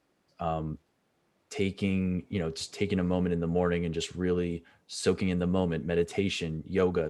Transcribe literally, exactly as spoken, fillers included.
um, taking, you know, just taking a moment in the morning and just really soaking in the moment, meditation, yoga,